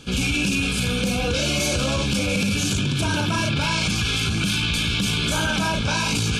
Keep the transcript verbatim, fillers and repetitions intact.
Keys to their little cage. Gotta fight back. Gotta fight back.